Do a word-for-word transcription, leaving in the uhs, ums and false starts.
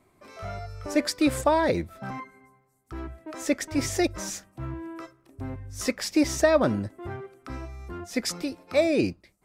sixty-five, sixty-six, sixty-seven, sixty-eight,